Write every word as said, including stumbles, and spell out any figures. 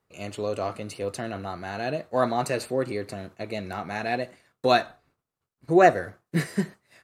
Angelo Dawkins heel turn, I'm not mad at it. Or a Montez Ford heel turn, again, not mad at it. But whoever,